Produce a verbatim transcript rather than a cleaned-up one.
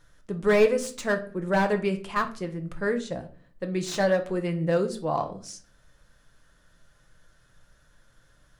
The bravest Turk would rather be a captive in Persia than be shut up within those walls.